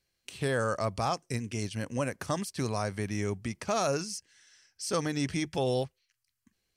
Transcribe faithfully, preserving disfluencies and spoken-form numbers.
care about engagement when it comes to live video, because so many people